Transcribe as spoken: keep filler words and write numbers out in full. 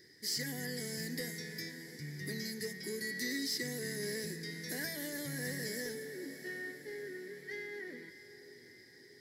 Shalanda Meninga kurudisha ah.